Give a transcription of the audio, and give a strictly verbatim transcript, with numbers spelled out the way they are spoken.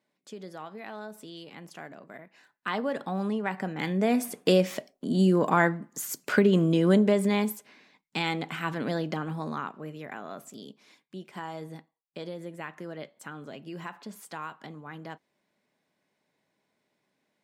to dissolve your L L C and start over. I would only recommend this if you are pretty new in business and haven't really done a whole lot with your L L C, because it is exactly what it sounds like. You have to stop and wind up